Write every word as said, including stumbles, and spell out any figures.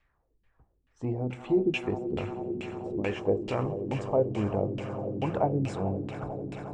Sie hat vier Geschwister, zwei Schwestern und zwei Brüder und einen Sohn.